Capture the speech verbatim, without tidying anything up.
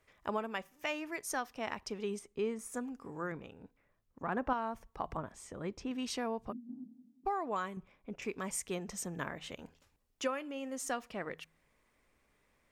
And one of my favourite self-care activities is some grooming. Run a bath, pop on a silly T V show or pop, pour a wine and treat my skin to some nourishing. Join me in this self-care ritual.